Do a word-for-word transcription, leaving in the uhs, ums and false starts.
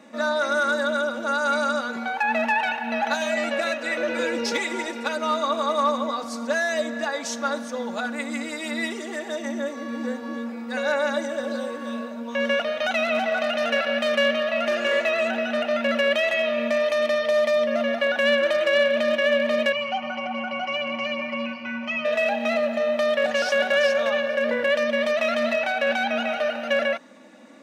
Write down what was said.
ای قدیم ملکی فراز ای değişmez zohری